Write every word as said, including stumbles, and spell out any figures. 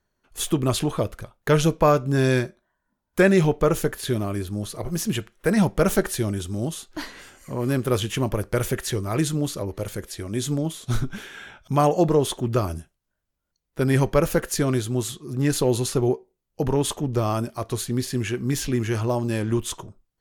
vstup na sluchátka. Každopádne ten jeho perfekcionalizmus, a myslím, že ten jeho perfekcionizmus, neviem teraz, že či mám povedať perfekcionalizmus alebo perfekcionizmus, mal obrovskú daň. Ten jeho perfekcionizmus niesol zo sebou obrovskú daň a to si myslím, že, myslím, že hlavne ľudskú.